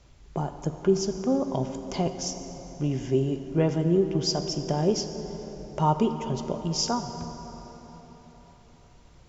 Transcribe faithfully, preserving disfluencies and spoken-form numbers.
But the principle of tax revenue to subsidize public transport is sound.